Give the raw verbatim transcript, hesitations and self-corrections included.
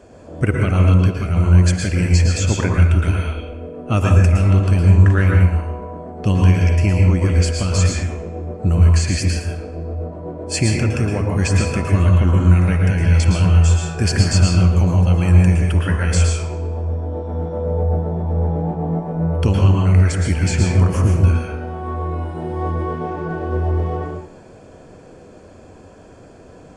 preparándote para una experiencia sobrenatural, adentrándote en un reino donde el tiempo y el espacio no existen. Siéntate o acuéstate con la columna recta y las manos descansando cómodamente en tu regazo. Toma una respiración profunda.